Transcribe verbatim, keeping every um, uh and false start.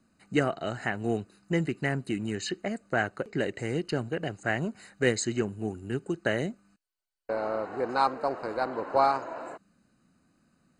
Do ở hạ nguồn nên Việt Nam chịu nhiều sức ép và có lợi thế trong các đàm phán về sử dụng nguồn nước quốc tế. Việt Nam trong thời gian vừa qua